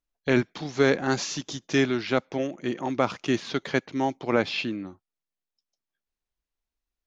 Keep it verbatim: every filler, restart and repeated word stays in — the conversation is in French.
Elle pouvait ainsi quitter le Japon et embarquer secrètement pour la Chine.